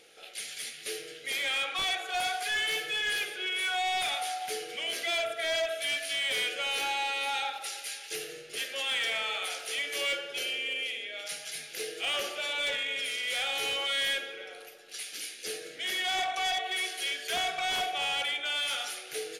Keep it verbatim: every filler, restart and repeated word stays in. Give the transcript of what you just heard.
Minha mãe sempre dizia, nunca esquece de rezar. De manhã, de noitinha, ao sair, ao entrar. Minha mãe que se chama Marina,